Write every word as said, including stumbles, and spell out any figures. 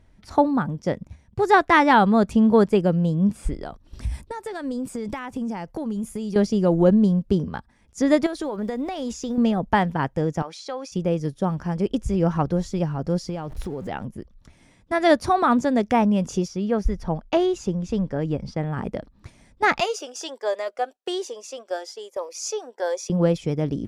匆忙症，不知道大家有没有听过这个名词哦？那这个名词大家听起来顾名思义就是一个文明病嘛，指的就是我们的内心没有办法得着休息的一种状况，就一直有好多事要好多事要做这样子。那这个匆忙症的概念其实又是从 A 型性格衍生来的。那 A 型性格呢，跟 B 型性格是一种性格行为学的理